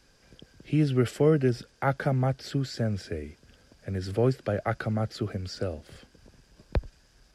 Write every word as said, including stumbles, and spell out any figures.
He is referred as Akamatsu Sensei and is voiced by Akamatsu himself.